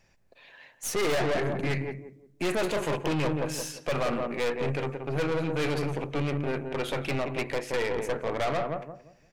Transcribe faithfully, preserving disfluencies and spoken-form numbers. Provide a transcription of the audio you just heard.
Sí, y, y es nuestro fortunio, pues, perdón, que te interrumpí, pues es, es el fortunio, por eso aquí no aplica ese, ese programa.